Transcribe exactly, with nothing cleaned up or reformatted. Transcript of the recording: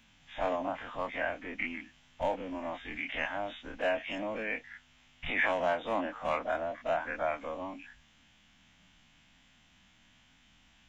سلامت خاک اردبیل آب مناسبی که هست در کنار کشاورزان کاربلد بهره برداران